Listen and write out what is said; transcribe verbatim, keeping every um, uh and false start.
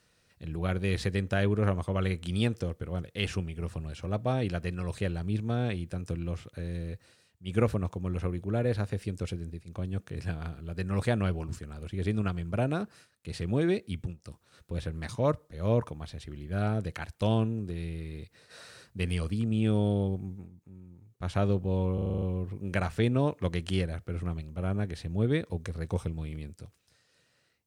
En lugar de setenta euros, a lo mejor vale quinientos, pero vale, es un micrófono de solapa y la tecnología es la misma, y tanto en los eh, micrófonos como en los auriculares hace ciento setenta y cinco años que la, la tecnología no ha evolucionado. Sigue siendo una membrana que se mueve y punto. Puede ser mejor, peor, con más sensibilidad, de cartón, de, de neodimio pasado por grafeno, lo que quieras, pero es una membrana que se mueve o que recoge el movimiento.